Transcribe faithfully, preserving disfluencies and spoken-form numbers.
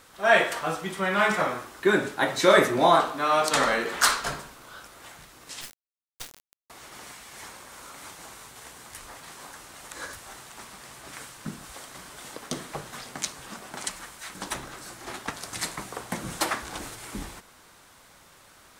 Hey, how's B twenty-nine coming? Good. I can show you if you want. No, that's alright.